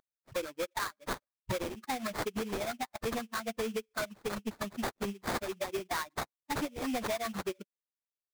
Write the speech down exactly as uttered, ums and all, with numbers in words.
Era vetada. Porém, com uma semelhança apresentada pelo deputado Felipe Francisquini de Solidariedade. As emendas eram